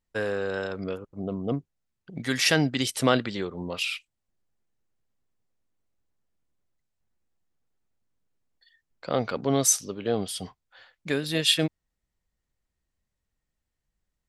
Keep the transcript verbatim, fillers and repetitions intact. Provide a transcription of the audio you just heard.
Ee, nım nım. Gülşen bir ihtimal biliyorum var. Kanka bu nasıldı biliyor musun? Gözyaşım